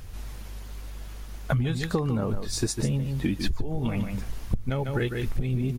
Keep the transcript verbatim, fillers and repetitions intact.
A musical note sustained to its full length, with no break between each